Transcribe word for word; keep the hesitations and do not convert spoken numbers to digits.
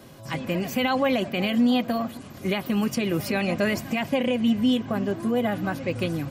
Al tener, ser abuela y tener nietos le hace mucha ilusión y entonces te hace revivir cuando tú eras más pequeño.